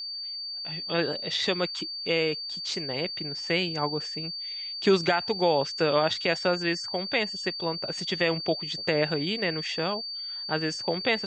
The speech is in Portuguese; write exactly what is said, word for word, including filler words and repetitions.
eh, chama ki- é, kitnap, não sei, algo assim, que os gatos gostam. Eu acho que essa às vezes compensa você plantar, se tiver um pouco de terra aí, né, no chão, às vezes compensa